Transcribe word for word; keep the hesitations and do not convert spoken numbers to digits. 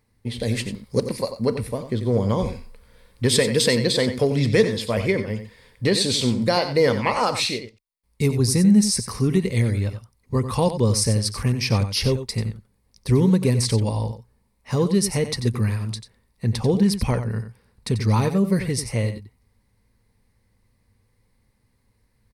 He's like, he's, what the fuck? What the fuck is going on? This ain't this ain't this ain't police business right here, man. This is some goddamn mob shit. It was in this secluded area where Caldwell says Crenshaw choked him, threw him against a wall, held his head to the ground, and told his partner to drive over his head